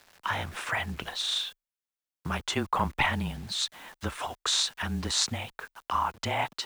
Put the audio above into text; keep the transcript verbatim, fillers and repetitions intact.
I am friendless. My two companions, the fox and the snake, are dead.